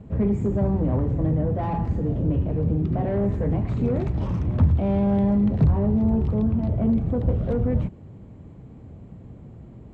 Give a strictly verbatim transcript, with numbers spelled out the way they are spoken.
criticism. We always want to know that so we can make everything better for next year. And I will go ahead and flip it over to